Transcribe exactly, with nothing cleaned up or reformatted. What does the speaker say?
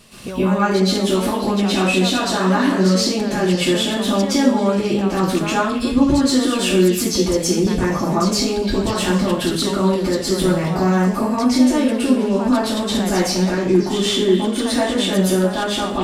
由花莲县卓峰国民小学校长蓝海罗信带领学生从建模、列印到组装，一步步制作属于自己的简易版口簧琴，突破传统竹制工艺的制作难关。口簧琴在原住民文化中承载情感与故事，从竹材的选择到效果